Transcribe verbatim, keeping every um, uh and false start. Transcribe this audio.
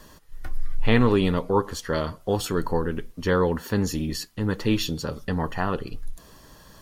Hanley and the orchestra also recorded Gerald Finzi's imitations of "Immortality".